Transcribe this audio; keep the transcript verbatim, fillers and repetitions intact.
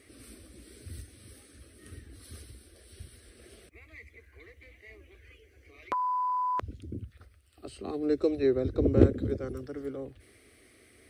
अस्सलाम वालेकुम जी, welcome back with another vlog.